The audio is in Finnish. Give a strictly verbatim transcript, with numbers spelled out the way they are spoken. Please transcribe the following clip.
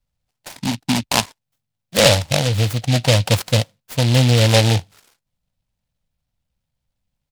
mukaan? Joo, halusin sut mukaan, koska sun nimi on ollut